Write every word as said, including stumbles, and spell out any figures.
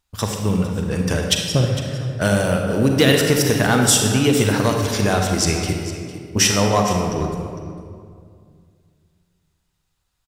يخفضون الإنتاج. صحيح. أه ودي أعرف كيف تتعامل السعودية في لحظات الخلاف اللي زي كذا، وش الأوراق الموجودة؟